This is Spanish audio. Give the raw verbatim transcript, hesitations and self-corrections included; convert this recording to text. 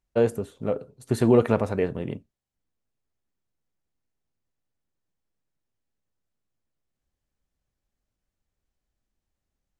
de estos. Lo- estoy seguro que la pasarías muy bien.